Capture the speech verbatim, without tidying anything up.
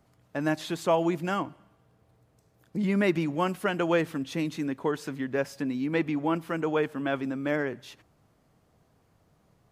And that's just all we've known. You may be one friend away from changing the course of your destiny. You may be one friend away from having the marriage